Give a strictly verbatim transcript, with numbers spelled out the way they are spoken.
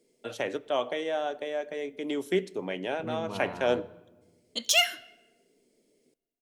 Nó sẽ giúp cho cái cái cái cái new feed của mình á nó Nhưng sạch hơn. mà